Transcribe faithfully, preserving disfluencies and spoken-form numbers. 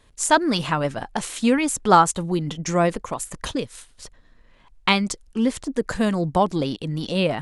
Suddenly, however, a furious blast of wind drove across the cliffs and lifted the colonel bodily in the air.